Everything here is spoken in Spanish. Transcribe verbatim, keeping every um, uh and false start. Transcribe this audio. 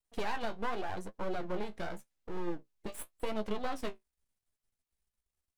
bloquear las bolas o las bolitas o pues, en otros lados se